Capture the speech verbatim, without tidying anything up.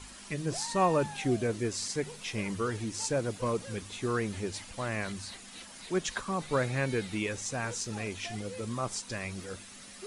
In the solitude of his sick chamber he set about maturing his plans, which comprehended the assassination of the mustanger,